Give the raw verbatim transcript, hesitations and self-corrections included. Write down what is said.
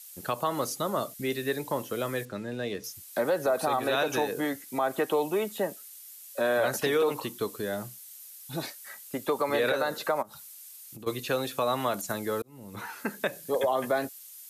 Kapanmasın ama verilerin kontrolü Amerika'nın eline geçsin. Evet zaten Yoksa Amerika güzeldi. Çok büyük market olduğu için. E, ben seviyordum TikTok... TikTok'u ya. TikTok Amerika'dan ara... çıkamaz. Doggy Challenge falan vardı, sen gördün mü onu? Yok abi ben